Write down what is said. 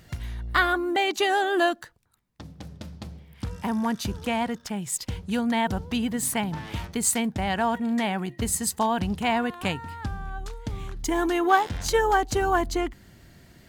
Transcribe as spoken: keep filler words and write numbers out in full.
I made you look. And once you get a taste, you'll never be the same. This ain't that ordinary, this is fourteen karat cake. Tell me what you, what you, what you